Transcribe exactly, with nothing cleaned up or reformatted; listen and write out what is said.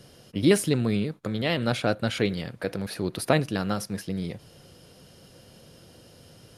Если мы поменяем наше отношение к этому всему, то станет ли она осмысленнее?